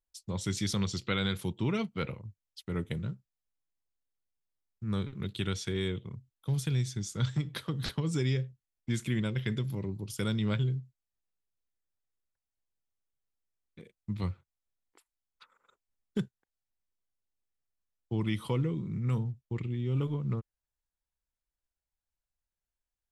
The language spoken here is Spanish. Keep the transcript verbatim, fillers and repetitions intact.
No sé si eso nos espera en el futuro, pero espero que no. No, no quiero ser. ¿Cómo se le dice eso? ¿Cómo, cómo sería discriminar a gente por, por ser animales? Bah, ¿Purijólogo? No. ¿Puriólogo? No.